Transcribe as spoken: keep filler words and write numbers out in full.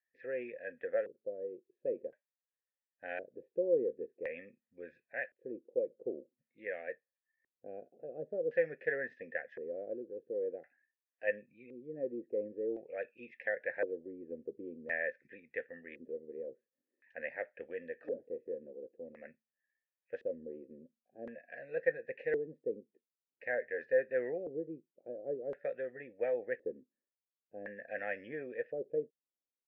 three and developed by Sega. Uh, the story of this game was actually quite cool. Yeah, I, uh, I felt the same with Killer Instinct, actually. I, I looked at the story of that. And you, you know these games, they all, like, each character has a reason for being there. It's a completely different reason to everybody else. And they have to win the competition or the tournament for some reason. And and looking at the Killer Instinct characters, they they were all really, I, I felt they were really well written. And and I knew if I played